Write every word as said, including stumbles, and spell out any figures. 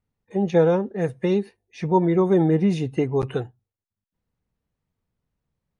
Hin caran ev peyv, ji bo mirovên mirî jî tê gotin.